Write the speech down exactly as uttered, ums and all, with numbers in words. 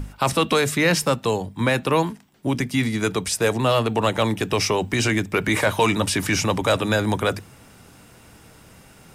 Αυτό το ευφιέστατο μέτρο, ούτε και οι ίδιοι δεν το πιστεύουν, αλλά δεν μπορούν να κάνουν και τόσο πίσω, γιατί πρέπει οι χαχόλοι να ψηφίσουν από κάτω Νέα Δημοκρατία.